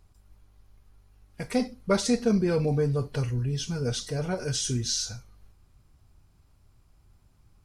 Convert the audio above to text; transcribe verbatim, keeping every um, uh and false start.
Aquest va ser també el moment del terrorisme d'esquerra a Suïssa.